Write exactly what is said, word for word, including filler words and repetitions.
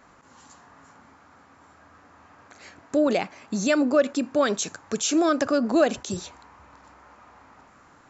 пуля ем горький пончик почему он такой горький